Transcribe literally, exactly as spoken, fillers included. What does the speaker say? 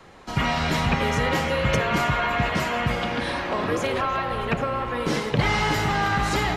Is it a good time, or is it highly inappropriate?